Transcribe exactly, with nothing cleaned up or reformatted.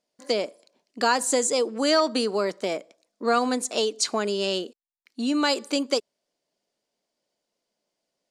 it. God says it will be worth it. Romans eight twenty-eight. You might think that